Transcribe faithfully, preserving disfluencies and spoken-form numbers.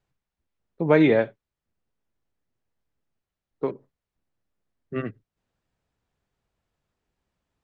तो वही है। तो हम्म